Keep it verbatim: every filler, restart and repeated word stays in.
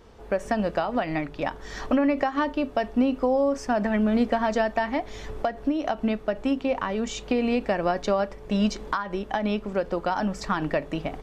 प्रसंग का वर्णन किया। उन्होंने कहा कि पत्नी को सधर्मिणी कहा जाता है। पत्नी अपने पति के आयुष्य के लिए करवा चौथ, तीज आदि अनेक व्रतों का अनुष्ठान करती है।